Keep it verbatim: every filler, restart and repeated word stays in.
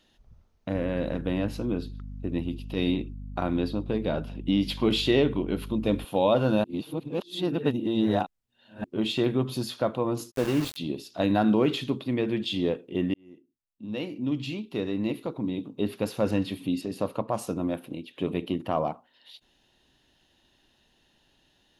É, é bem essa mesmo. Pedro Henrique tem a mesma pegada. E, tipo, eu chego, eu fico um tempo fora, né? E, tipo, eu chego, e, ah, eu chego, eu preciso ficar pelo menos três dias. Aí, na noite do primeiro dia, ele nem, no dia inteiro, ele nem fica comigo, ele fica se fazendo difícil, ele só fica passando na minha frente pra eu ver que ele tá lá.